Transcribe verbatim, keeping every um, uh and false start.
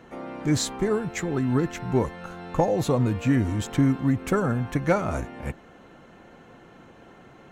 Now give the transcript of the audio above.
This spiritually rich book calls on the Jews to return to God.